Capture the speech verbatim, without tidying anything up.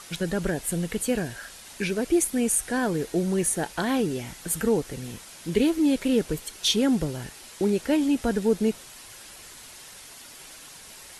можно добраться на катерах. Живописные скалы у мыса Айя с гротами, древняя крепость Чембала, уникальный подводный